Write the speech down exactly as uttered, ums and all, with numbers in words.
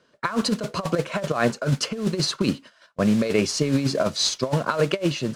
out of the public headlines until this week, when he made a series of strong allegations